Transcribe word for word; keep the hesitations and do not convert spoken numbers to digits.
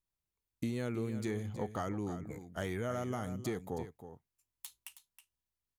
Iyán ló ń jẹ, ọkà lóògùn, àìrára là ń jẹ̀kọ.